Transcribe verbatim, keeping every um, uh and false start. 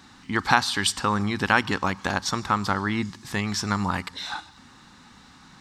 your pastor's telling you that I get like that. Sometimes I read things and I'm like,